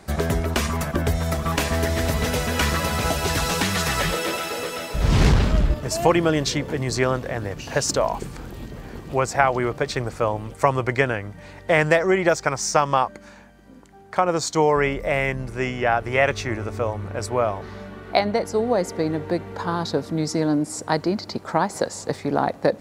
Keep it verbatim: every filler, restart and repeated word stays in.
There's forty million sheep in New Zealand and they're pissed off, was how we were pitching the film from the beginning. And that really does kind of sum up kind of the story and the, uh, the attitude of the film as well. And that's always been a big part of New Zealand's identity crisis, if you like, that